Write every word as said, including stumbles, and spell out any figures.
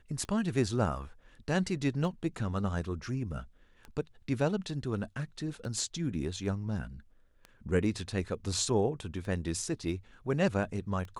In spite of his love, Dante did not become an idle dreamer, but developed into an active and studious young man, ready to take up the sword to defend his city whenever it might